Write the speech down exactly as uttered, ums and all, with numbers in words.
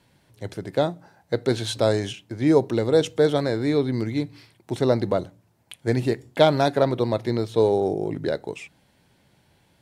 επιθετικά. Έπαιζε στα δύο πλευρές, παίζανε δύο δημιουργοί που θέλαν την μπάλα. Δεν είχε καν άκρα με τον Μαρτίνεθ ο Ολυμπιακός.